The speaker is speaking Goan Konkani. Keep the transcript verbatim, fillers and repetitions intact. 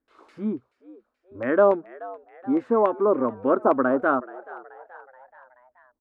शी, मॅडम, केशव आपलो रब्बर चाबडायता.